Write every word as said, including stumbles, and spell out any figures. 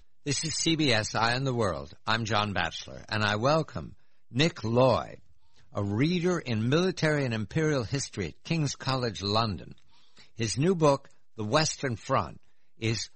This is C B S Eye on the World. I'm John Batchelor, and I welcome Nick Loy, a reader in military and imperial history at King's College London. His new book, The Western Front, is